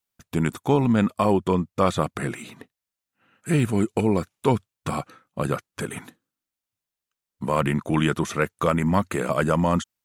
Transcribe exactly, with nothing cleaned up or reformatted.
nyt kolmen auton tasapeliin. Ei voi olla totta, ajattelin. Vaadin kuljetusrekkaani Makea ajamaan